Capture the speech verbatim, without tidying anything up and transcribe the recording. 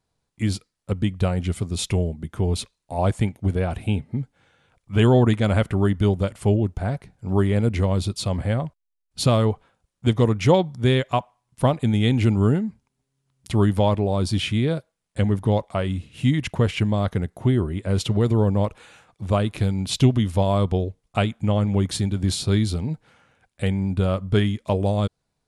is a big danger for the Storm, because I think without him, they're already going to have to rebuild that forward pack and re-energise it somehow. So they've got a job there up front in the engine room to revitalise this year, and we've got a huge question mark and a query as to whether or not they can still be viable eight, nine weeks into this season and uh, be alive